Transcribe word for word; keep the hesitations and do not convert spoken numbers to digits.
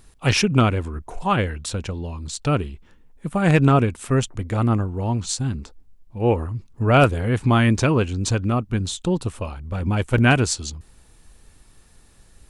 I should not have required such a long study if I had not at first begun on a wrong scent, or, rather, if my intelligence had not been stultified by my fanaticism.